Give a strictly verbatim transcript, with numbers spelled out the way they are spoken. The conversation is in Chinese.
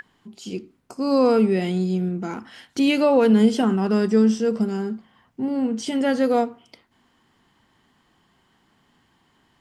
几个原因吧。第一个我能想到的就是可能，嗯，现在这个